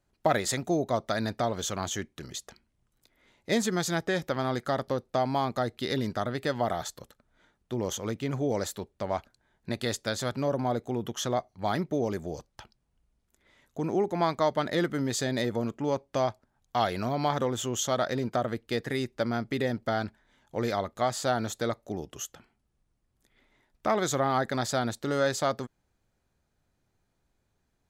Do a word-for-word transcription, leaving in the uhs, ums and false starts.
parisen kuukautta ennen talvisodan syttymistä. Ensimmäisenä tehtävänä oli kartoittaa maan kaikki elintarvikevarastot. Tulos olikin huolestuttava. Ne kestäisivät normaalikulutuksella vain puoli vuotta. Kun ulkomaankaupan elpymiseen ei voinut luottaa, ainoa mahdollisuus saada elintarvikkeet riittämään pidempään oli alkaa säännöstellä kulutusta. Talvisodan aikana säännöstelyä ei saatu